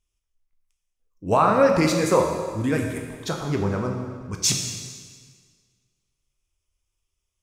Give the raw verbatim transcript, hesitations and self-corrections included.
왕을 대신해서 우리가 이게 복잡한 게 뭐냐면 뭐 집,